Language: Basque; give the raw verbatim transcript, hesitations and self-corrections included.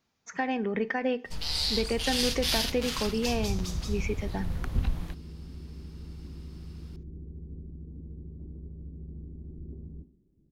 Azkaren lurrikarek betetzen dute tarterik horien bizitzetan.